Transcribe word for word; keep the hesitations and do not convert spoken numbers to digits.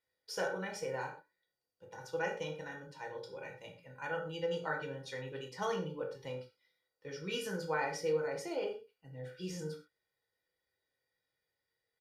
upset when I say that, but that's what I think, and I'm entitled to what I think. And I don't need any arguments or anybody telling me what to think. There's reasons why I say what I say, and there's reasons